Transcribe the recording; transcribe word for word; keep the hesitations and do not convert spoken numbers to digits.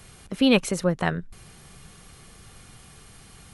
The Phoenix is with them.